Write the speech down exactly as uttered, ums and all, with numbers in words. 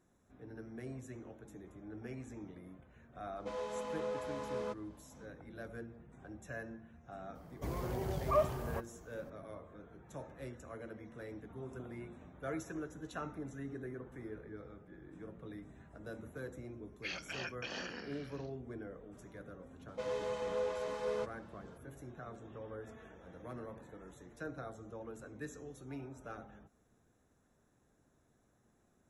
In an amazing opportunity, an amazing league, um, split between two groups, uh, eleven and ten. Uh, the winners, uh, uh, the top eight are going to be playing the Golden League, very similar to the Champions League in the European uh, Europa League, and then the thirteen will play the silver. Overall winner altogether of the Champions League, the grand prize of fifteen thousand dollars, and the runner-up is going to receive ten thousand dollars. And this also means that